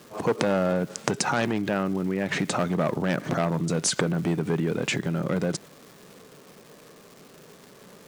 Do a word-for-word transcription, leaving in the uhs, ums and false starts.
put the the timing down when we actually talk about ramp problems. That's going to be the video that you're going to, or that's